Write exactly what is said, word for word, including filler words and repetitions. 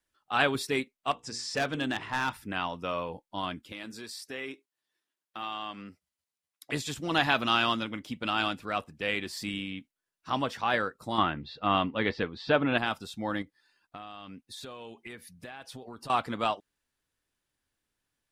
Iowa State up to seven and a half now, though, on Kansas State. Um, it's just one I have an eye on that I'm going to keep an eye on throughout the day to see how much higher it climbs. Um, like I said, it was seven and a half this morning. Um, so if that's what we're talking about,